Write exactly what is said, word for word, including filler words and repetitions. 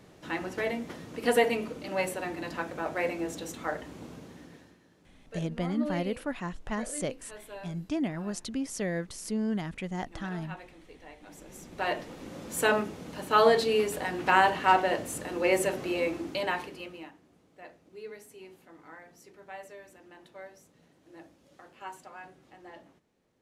time with writing, because I think in ways that I'm going to talk about, writing is just hard. They had been invited for half past six, and dinner was to be served soon after that time. I don't have a complete diagnosis, but some pathologies and bad habits and ways of being in academia that we receive from our supervisors and mentors and that are passed on and that